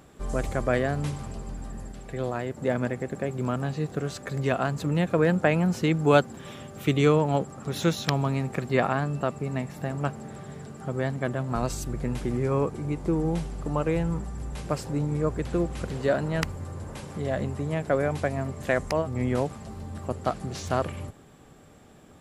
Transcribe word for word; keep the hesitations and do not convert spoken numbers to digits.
buat Kabayan real life di Amerika itu kayak gimana sih, terus kerjaan. Sebenarnya Kabayan pengen sih buat video ng- khusus ngomongin kerjaan, tapi next time lah. Kabayan kadang malas bikin video gitu. Kemarin pas di New York itu kerjaannya ya intinya Kabayan pengen travel New York, kota besar